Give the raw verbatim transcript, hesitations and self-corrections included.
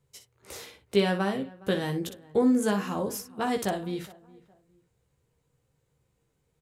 Derweil brennt unser Haus weiter wie